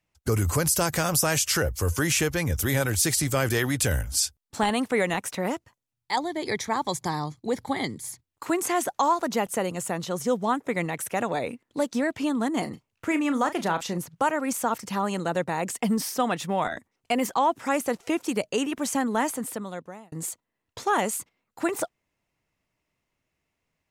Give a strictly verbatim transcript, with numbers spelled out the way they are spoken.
Go to quince.com slash trip for free shipping and three sixty-five day returns. Planning for your next trip? Elevate your travel style with Quince. Quince has all the jet-setting essentials you'll want for your next getaway, like European linen, premium luggage options, buttery soft Italian leather bags, and so much more. And is all priced at fifty to eighty percent less than similar brands. Plus, Quince...